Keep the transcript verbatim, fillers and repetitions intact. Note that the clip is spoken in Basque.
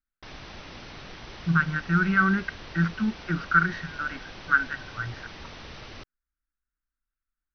Baina teoria honek ez du euskarri sendorik mantentua izango.